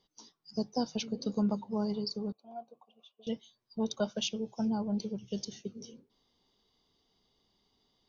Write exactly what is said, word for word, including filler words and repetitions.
abatafashwe tugomba kuboherereza ubutumwa dukoresheje abo twafashe kuko nta bundi buryo dufite